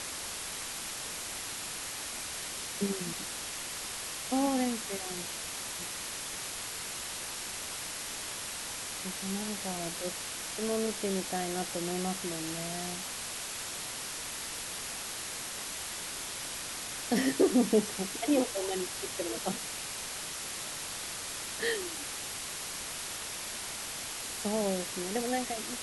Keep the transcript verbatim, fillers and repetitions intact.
うん。そうですよね。え、じゃ、なんか、どっちも見てみたいなと思いますもんね。そうですか。何をそんなに作ってるのか。そうですね。でもなんか、い